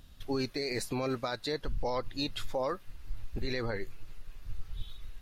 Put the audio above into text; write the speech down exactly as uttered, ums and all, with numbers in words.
With a small budget bought it for delivery.